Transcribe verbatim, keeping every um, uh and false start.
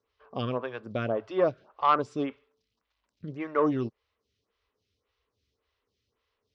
Um, I don't think that's a bad idea. Honestly, if you know you're